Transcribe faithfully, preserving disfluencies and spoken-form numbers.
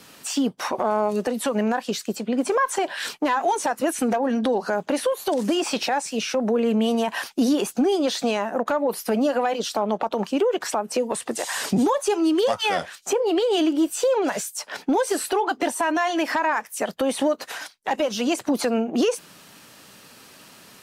тип, традиционный монархический тип легитимации, он, соответственно, довольно долго присутствовал, да и сейчас еще более-менее есть. Нынешнее руководство не говорит, что оно потомки Рюрика, слава тебе, Господи, но, тем не менее, тем не менее, легитимность носит строго персональный характер. То есть вот, опять же, есть Путин, есть